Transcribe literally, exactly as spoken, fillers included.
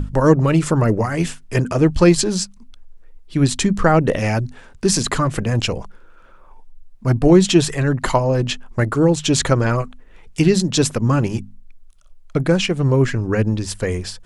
borrowed money from my wife and other places." He was too proud to add, "This is confidential. My boys just entered college. My girls just come out. It isn't just the money." A gush of emotion reddened his face.